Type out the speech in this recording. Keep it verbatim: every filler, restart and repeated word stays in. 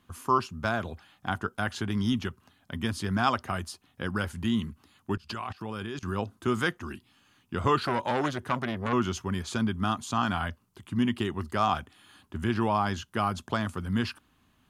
their first battle after exiting Egypt against the Amalekites at Rephidim, which Joshua led Israel to a victory. Yehoshua always accompanied Moses when he ascended Mount Sinai to communicate with God, to visualize God's plan for the Mishkan.